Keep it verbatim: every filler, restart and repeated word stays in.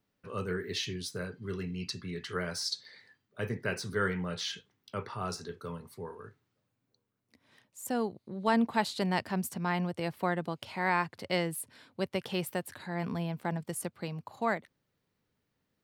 other issues that really need to be addressed. I think that's very much a positive going forward. So one question that comes to mind with the Affordable Care Act is with the case that's currently in front of the Supreme Court.